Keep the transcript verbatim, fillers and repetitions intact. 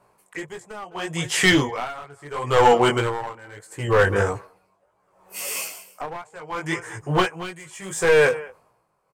If it's not Wendy Chu, I honestly don't know what women are on N X T right now. I watched that Wendy Wendy Chu said